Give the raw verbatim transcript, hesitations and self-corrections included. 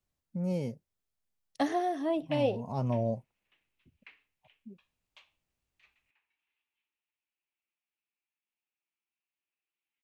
に、ああ、はいはい。うん、あの、